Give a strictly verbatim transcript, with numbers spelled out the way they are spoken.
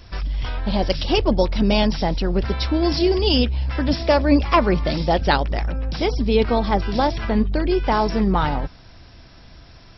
It has a capable command center with the tools you need for discovering everything that's out there. This vehicle has less than thirty thousand miles.